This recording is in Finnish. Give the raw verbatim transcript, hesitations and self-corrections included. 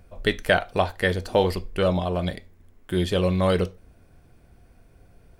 pitkälahkeiset housut työmaalla, niin kyllä siellä on noidut